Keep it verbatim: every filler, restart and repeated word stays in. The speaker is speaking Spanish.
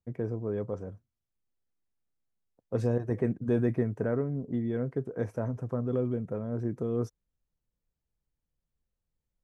que eso podía pasar. O sea, desde que, desde que entraron y vieron que t- estaban tapando las ventanas y todos,